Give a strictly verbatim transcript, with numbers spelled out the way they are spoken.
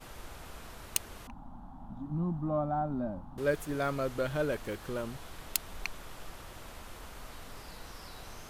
Nublɔ la le ɣleti la megbe hele keklẽm.